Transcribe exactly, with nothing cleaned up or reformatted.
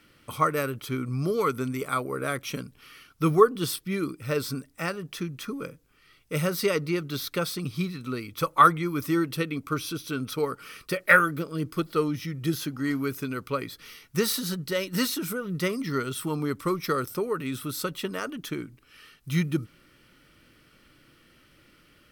heart attitude more than the outward action. The word dispute has an attitude to it. It has the idea of discussing heatedly, to argue with irritating persistence, or to arrogantly put those you disagree with in their place. This is a da- this is really dangerous when we approach our authorities with such an attitude. Do you de-